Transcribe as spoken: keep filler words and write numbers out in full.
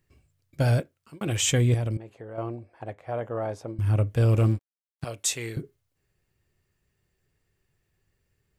but I'm going to show you how to make your own, how to categorize them, how to build them, how to